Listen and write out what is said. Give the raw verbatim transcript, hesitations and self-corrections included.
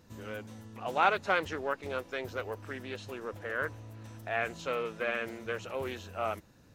Good. A lot of times you're working on things that were previously repaired, and so then there's always um,